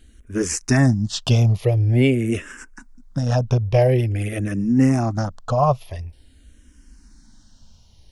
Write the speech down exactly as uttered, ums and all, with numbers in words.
The stench came from me. They had to bury me in a nailed-up coffin.